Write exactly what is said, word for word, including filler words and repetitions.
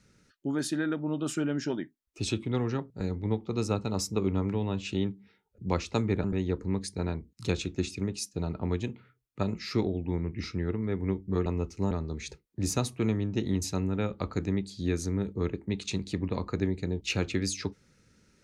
Bu vesileyle bunu da söylemiş olayım. Teşekkürler hocam. Eee, bu noktada zaten aslında önemli olan şeyin baştan beri ve yapılmak istenen, gerçekleştirmek istenen amacın ben şu olduğunu düşünüyorum ve bunu böyle anlatılan anlamıştım. Lisans döneminde insanlara akademik yazımı öğretmek için ki burada akademik hani çerçevesi çok